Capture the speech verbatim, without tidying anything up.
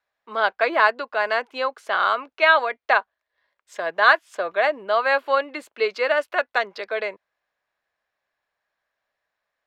म्हाका ह्या दुकानांत येवंक सामकें आवडटा. सदांच सगळे नवे फोन डिस्प्लेचेर आसतात तांचेकडेन.